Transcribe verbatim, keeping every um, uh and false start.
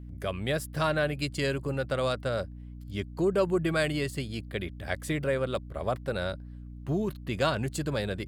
గమ్యస్థానానికి చేరుకున్న తర్వాత ఎక్కువ డబ్బు డిమాండ్ చేసే ఇక్కడి టాక్సీ డ్రైవర్ల ప్రవర్తన పూర్తిగా అనుచితమైనది.